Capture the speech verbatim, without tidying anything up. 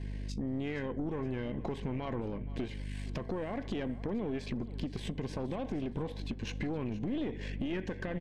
не уровня Космо Марвела. То есть в такой арке я бы понял, если бы какие-то суперсолдаты или просто типа шпионы были, и это как